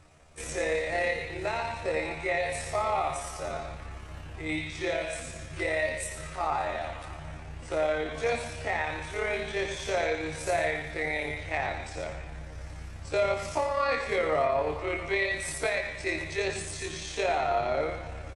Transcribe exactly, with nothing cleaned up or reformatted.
Nothing gets faster, he just gets higher. So just canter and just show the same thing in canter. So a five-year-old would be expected just to show